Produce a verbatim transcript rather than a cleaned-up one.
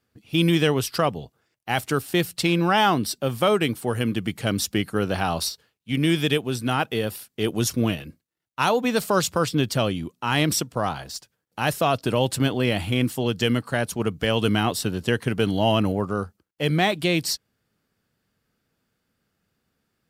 He knew there was trouble. After fifteen rounds of voting for him to become Speaker of the House, you knew that it was not if, it was when. I will be the first person to tell you, I am surprised. I thought that ultimately a handful of Democrats would have bailed him out so that there could have been law and order. And Matt Gaetz,